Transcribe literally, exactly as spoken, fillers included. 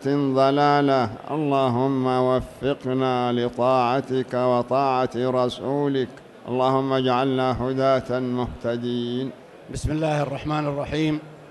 ضلالة. اللهم وفقنا لطاعتك وطاعة رسولك، اللهم اجعلنا هداة مهتدين. بسم الله الرحمن الرحيم.